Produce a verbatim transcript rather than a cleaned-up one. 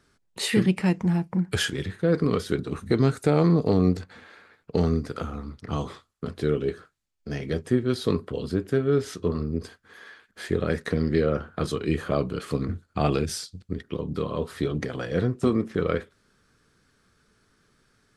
Schwierigkeiten hatten. Schwierigkeiten, was wir durchgemacht haben und, und ähm, auch natürlich Negatives und Positives und vielleicht können wir, also ich habe von alles, ich glaube, du auch viel gelernt und vielleicht